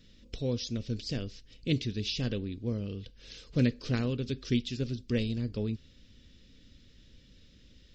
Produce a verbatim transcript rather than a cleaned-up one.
portion of himself into the shadowy world, when a crowd of the creatures of his brain are going